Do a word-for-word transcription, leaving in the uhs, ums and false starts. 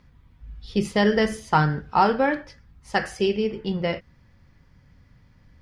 His eldest son, Albert, succeeded in the